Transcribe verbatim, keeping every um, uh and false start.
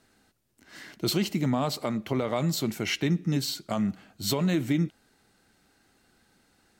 Das richtige Maß an Toleranz und Verständnis, an Sonne, Wind